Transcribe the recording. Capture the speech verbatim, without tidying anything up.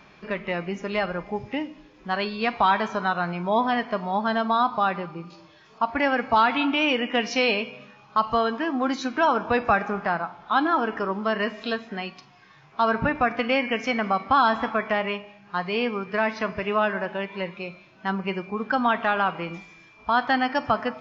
கட்டு அப்படின்னு சொல்லி அவரை கூப்பிட்டு நிறைய பாட சொன்னாராம். நீ மோகனத்தை மோகனமா பாடு அப்படின்னு. அப்படி அவர் பாடிண்டே இருக்கிறச்சே அப்ப வந்து முடிச்சுட்டு அவர் போய் படுத்து விட்டாராம். ஆனா அவருக்கு ரொம்ப ரெஸ்ட்லெஸ் நைட். அவர் போய் படுத்துட்டே இருக்கிறச்சே நம்ம அப்பா ஆசைப்பட்டாரே அதே ருத்ராட்சம் பெரியவாளோட கழுத்துல இருக்கே, நமக்கு இது கொடுக்க மாட்டாளா அப்படின்னு பார்த்தானாக்க பக்கத்து